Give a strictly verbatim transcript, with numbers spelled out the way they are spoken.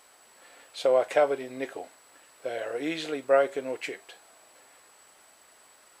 so are covered in nickel. They are easily broken or chipped.